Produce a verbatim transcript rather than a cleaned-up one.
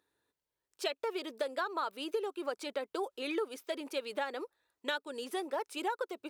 చట్టవిరుద్ధంగా మా వీధిలోకి వచ్చేటట్టు ఇళ్ళు విస్తరించే విధానం నాకు నిజంగా చిరాకు తెప్పిస్తుంది.